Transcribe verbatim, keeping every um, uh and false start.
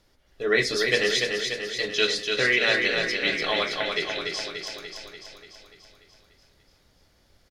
The race was finished in just thirty-nine minutes, means all my commentations.